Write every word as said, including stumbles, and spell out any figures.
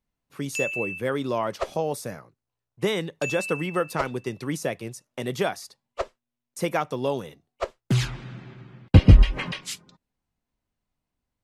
preset for a very large hall sound. Then adjust the reverb time within three seconds and adjust. Take out the low end.